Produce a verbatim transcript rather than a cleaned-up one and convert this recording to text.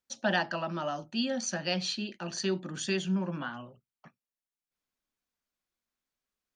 Esperar que la malaltia segueixi el seu procés normal.